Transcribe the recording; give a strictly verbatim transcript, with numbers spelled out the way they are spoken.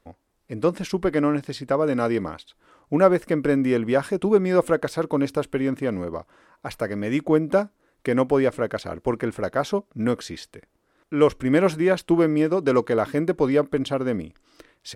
Entonces supe que no necesitaba de nadie más. Una vez que emprendí el viaje, tuve miedo a fracasar con esta experiencia nueva, hasta que me di cuenta que no podía fracasar, porque el fracaso no existe. Los primeros días tuve miedo de lo que la gente podía pensar de mí.